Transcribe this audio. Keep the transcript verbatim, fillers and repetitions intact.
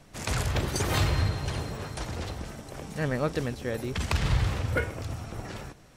Yeah, my ultimate's ready.